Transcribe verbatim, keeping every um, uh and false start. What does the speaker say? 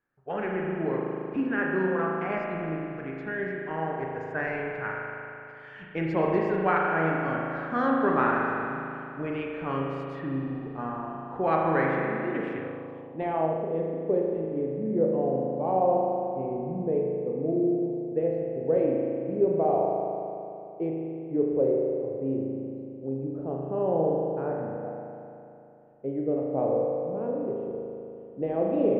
Want him to do what he's not doing what I'm asking him to do, but it turns you on at the same time. And so this is why I am uncompromising when it comes to um, cooperation and leadership. Now, to answer the question, if you're your own boss and you make the moves, that's great. Be a boss at your place of business. When you come home, I am the boss. And you're going to follow my leadership. Now, again,